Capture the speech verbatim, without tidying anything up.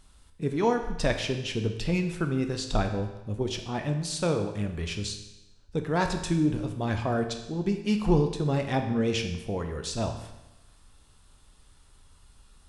If your protection should obtain for me this title, of which I am so ambitious, the gratitude of my heart will be equal to my admiration for yourself.